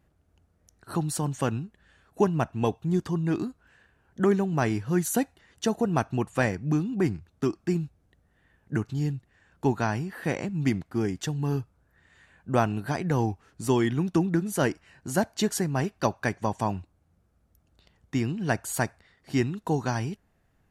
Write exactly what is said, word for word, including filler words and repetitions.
Không son phấn, khuôn mặt mộc như thôn nữ, đôi lông mày hơi xếch cho khuôn mặt một vẻ bướng bỉnh, tự tin. Đột nhiên, cô gái khẽ mỉm cười trong mơ. Đoàn gãi đầu rồi lúng túng đứng dậy, dắt chiếc xe máy cọc cạch vào phòng. Tiếng lạch sạch khiến cô gái